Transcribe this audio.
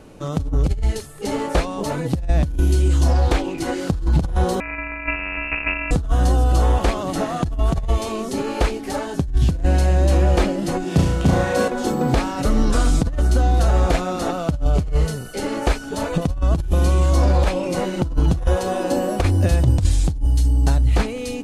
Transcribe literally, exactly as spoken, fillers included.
If it's worth me holding on, crazy 'cause I can't get you out of my system. If it's worth me holding on.